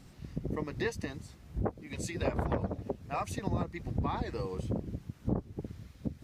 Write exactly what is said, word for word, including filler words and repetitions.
from a distance, you can see that flow. Now I've seen a lot of people buy those